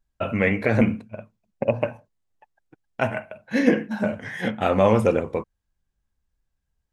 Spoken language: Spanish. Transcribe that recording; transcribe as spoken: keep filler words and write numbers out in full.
Me encanta. Amamos a los